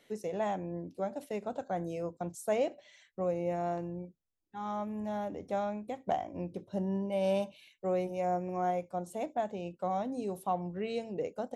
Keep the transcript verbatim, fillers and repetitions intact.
tôi sẽ làm quán cà phê có thật là nhiều concept, rồi ờ, cho, ờ, để cho các bạn chụp hình nè, rồi ờ, ngoài concept ra thì có nhiều phòng riêng để có